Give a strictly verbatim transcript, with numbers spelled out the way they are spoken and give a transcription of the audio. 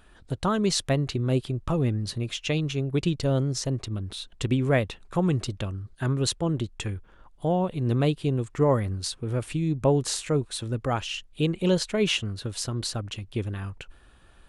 The time is spent in making poems and exchanging witty turn sentiments to be read, commented on, and responded to, or in the making of drawings with a few bold strokes of the brush in illustrations of some subject given out.